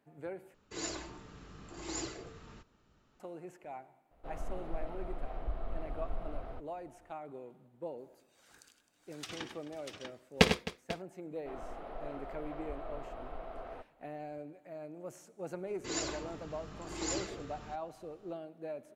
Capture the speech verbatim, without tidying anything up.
Very sold his car. I sold my only guitar, and I got on a Lloyd's cargo boat and came to America for seventeen days in the Caribbean Ocean. And, and it was, was amazing because I learned about constellation, but I also learned that